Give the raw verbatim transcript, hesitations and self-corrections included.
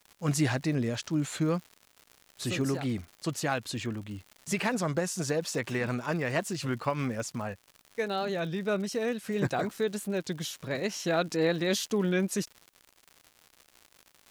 Und sie hat den Lehrstuhl für Psychologie, Sozial. Sozialpsychologie. Sie kann es am besten selbst erklären. Anja, herzlich willkommen erstmal. Genau, ja, lieber Michael, vielen Dank für das nette Gespräch. Ja, der Lehrstuhl nennt sich